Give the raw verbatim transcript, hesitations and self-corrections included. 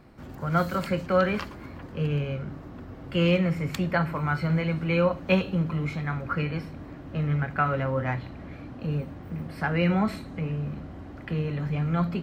con otros sectores eh, que necesitan formación del empleo e incluyen a mujeres en el mercado laboral. Eh, sabemos eh, que los diagnósticos